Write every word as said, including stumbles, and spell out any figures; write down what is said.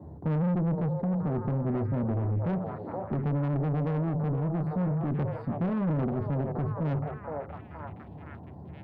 Parmi de vos questions sur lesquelles vous laissez de la réponse, et comme dans les événements que vous aussi pouvez participer, en adressant votre question